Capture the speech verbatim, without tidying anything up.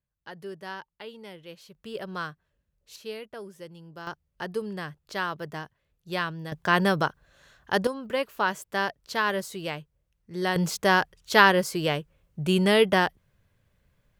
ꯑꯗꯨꯗ ꯑꯩꯅ ꯔꯦꯁꯤꯄꯤ ꯑꯃ ꯁ꯭ꯌꯔ ꯇꯧꯖꯅꯤꯡꯕ, ꯑꯗꯨꯝꯅ ꯆꯥꯕꯗ ꯌꯥꯝꯅ ꯀꯥꯟꯅꯕ, ꯑꯗꯨꯝ ꯕ꯭ꯔꯦꯛꯐꯥꯁꯇ ꯆꯥꯔꯁꯨ ꯌꯥꯏ, ꯂꯟꯁꯇ ꯆꯥꯔꯁꯨ ꯌꯥꯏ, ꯗꯤꯅꯔꯗ